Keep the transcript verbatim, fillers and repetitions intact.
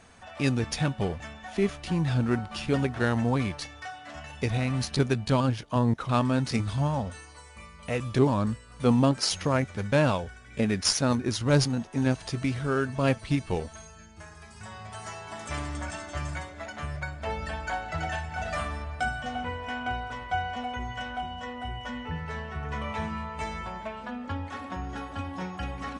In the temple, fifteen hundred kilogram weight. It hangs to the Dojang commenting hall. At dawn, the monks strike the bell, and its sound is resonant enough to be heard by people.